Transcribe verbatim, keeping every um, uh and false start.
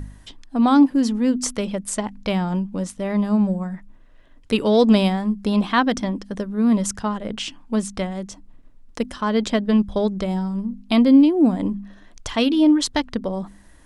among whose roots they had sat down, was there no more. The old man, the inhabitant of the ruinous cottage, was dead. The cottage had been pulled down, and a new one, tidy and respectable,